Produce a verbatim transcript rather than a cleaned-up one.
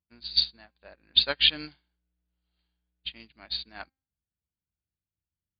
snap that intersection, change my snap